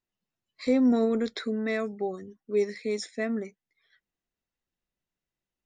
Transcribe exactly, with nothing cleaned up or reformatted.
He moved to Melbourne with his family.